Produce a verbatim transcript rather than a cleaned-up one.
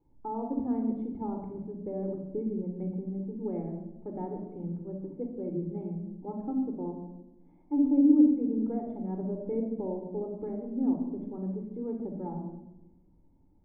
All the time that she talked Missus Barrett was busy in making Missus Ware, for that it seemed was the sick lady's name, more comfortable, and Katy was feeding Gretchen out of a big bowl full of bread and milk which one of the stewards had brought.